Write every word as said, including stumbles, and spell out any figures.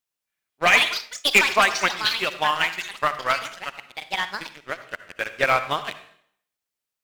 Right? It's, it's like, like when you see a line in front of a restaurant. Get online. They better get online.